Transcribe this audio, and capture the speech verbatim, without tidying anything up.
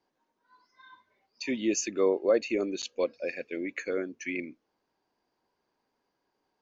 Two years ago, right here on the spot, I had a recurrent dream.